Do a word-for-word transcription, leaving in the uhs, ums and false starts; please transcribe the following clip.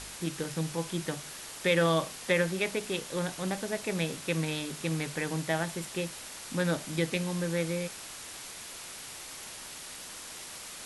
y tos un poquito. Pero, pero fíjate que una, una cosa que me, que me, que me preguntabas es que, bueno, yo tengo un bebé de